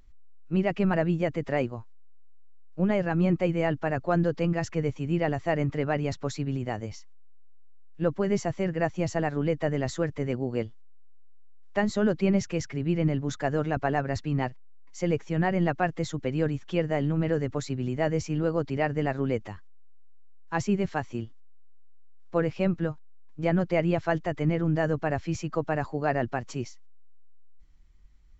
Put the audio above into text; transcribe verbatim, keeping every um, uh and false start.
Mira qué maravilla te traigo. Una herramienta ideal para cuando tengas que decidir al azar entre varias posibilidades. Lo puedes hacer gracias a la ruleta de la suerte de Google. Tan solo tienes que escribir en el buscador la palabra spinar, seleccionar en la parte superior izquierda el número de posibilidades y luego tirar de la ruleta. Así de fácil. Por ejemplo, ya no te haría falta tener un dado para físico para jugar al parchís.